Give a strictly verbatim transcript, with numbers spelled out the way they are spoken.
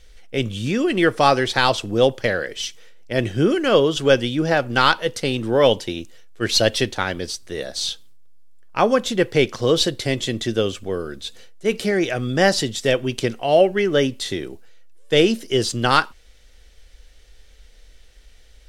and you and your father's house will perish. And who knows whether you have not attained royalty for such a time as this?" I want you to pay close attention to those words. They carry a message that we can all relate to. Faith is not